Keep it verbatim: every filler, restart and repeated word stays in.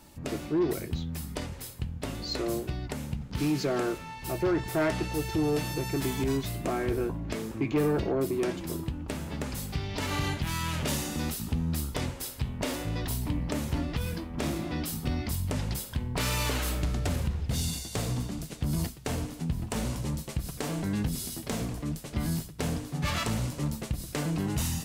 the freeways. So these are a very practical tool that can be used by the beginner or the expert.